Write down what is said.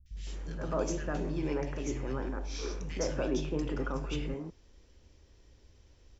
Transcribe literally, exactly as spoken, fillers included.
about this um you and my colleagues and whatnot. That's what we came to the conclusion.